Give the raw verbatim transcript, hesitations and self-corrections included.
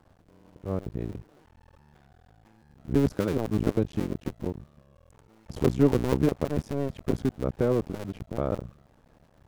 Agora entendi. Viu, isso que é legal do jogo antigo, tipo, se fosse jogo novo ia aparecer, tipo, escrito na tela, tá ligado? Tipo, ah,